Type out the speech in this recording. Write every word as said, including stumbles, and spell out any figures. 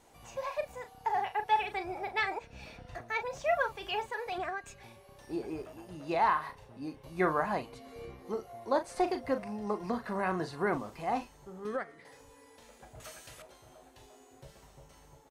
Two heads uh, are better than none. I'm sure we'll figure something out. Y yeah, y you're right. L let's take a good l look around this room, okay? Right.